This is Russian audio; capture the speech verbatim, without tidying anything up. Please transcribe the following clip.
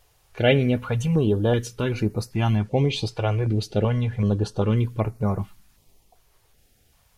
Крайне необходимой является также и постоянная помощь со стороны двусторонних и многосторонних партнеров.